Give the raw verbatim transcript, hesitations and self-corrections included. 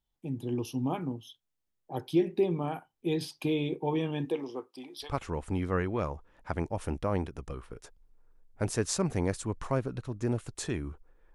entre los humanos. Aquí el tema es que obviamente los reptiles... Pateroff knew very well, having often dined at the Beaufort, and said something as to a private little dinner for two,